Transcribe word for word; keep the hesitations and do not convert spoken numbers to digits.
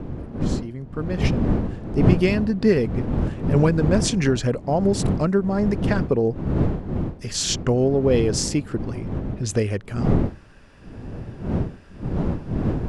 Receiving permission, they began to dig, and when the messengers had almost undermined the capital, they stole away as secretly as they had come.